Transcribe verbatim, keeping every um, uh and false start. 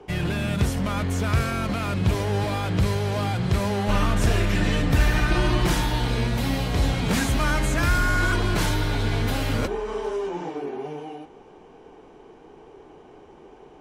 It's my time, I know, I know, I know I'm taking it now. It's my time.